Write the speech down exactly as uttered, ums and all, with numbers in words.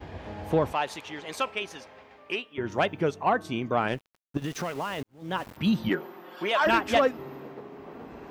four, five, six years, in some cases, eight years, right? Because our team, Brian, the Detroit Lions, will not be here. We have I not Detroit- yet...